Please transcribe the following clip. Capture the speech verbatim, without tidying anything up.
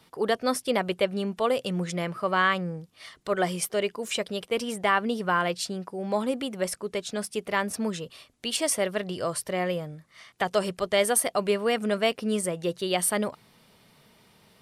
k udatnosti na bitevním poli i mužném chování. Podle historiků však někteří z dávných válečníků mohli být ve skutečnosti transmuži, píše server The Australian. Tato hypotéza se objevuje v nové knize Děti Jasanu